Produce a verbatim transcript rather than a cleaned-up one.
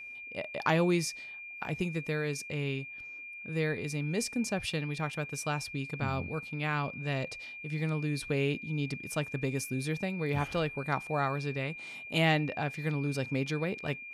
I always, I think that there is a, there is a misconception. We talked about this last week about mm-hmm. working out, that if you're going to lose weight, you need to, it's like the Biggest Loser thing where you have to like work out four hours a day. And uh, if you're going to lose like major weight, like